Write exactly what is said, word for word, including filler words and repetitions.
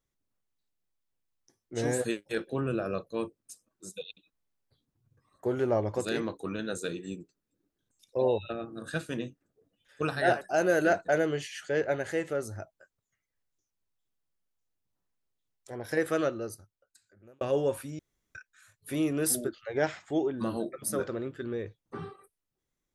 شوف، ما هي كل العلاقات زي كل العلاقات زي ايه؟ ما كلنا زايلين. اه. هنخاف من ايه؟ كل حاجة لا هتنتهي انا كده لا كده. انا مش خايف، انا خايف ازهق. انا خايف انا اللي ازهق. انما هو في في نسبة نجاح فوق ما ال هو خمسة وثمانين في المية.